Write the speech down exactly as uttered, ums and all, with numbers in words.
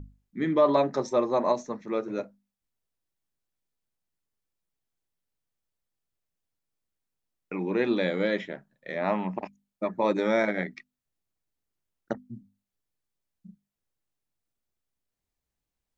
مين بقى اللي انقذ سرطان اصلا في الوقت ده؟ الغوريلا يا باشا يا عم، فحص فوق دماغك.